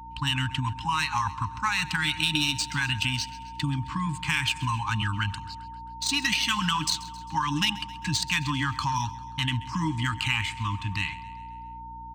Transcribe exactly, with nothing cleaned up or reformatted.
planner to apply our proprietary eighty-eight strategies to improve cash flow on your rentals. See the show notes for a link to schedule your call and improve your cash flow today.